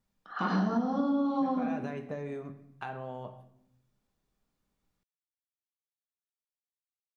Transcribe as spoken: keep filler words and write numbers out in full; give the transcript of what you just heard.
だから大体、あの、